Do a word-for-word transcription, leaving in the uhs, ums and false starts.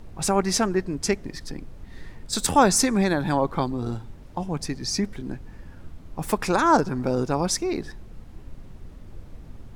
Og så var det sådan lidt en teknisk ting. Så tror jeg simpelthen, at han var kommet over til disciplene og forklarede dem, hvad der var sket.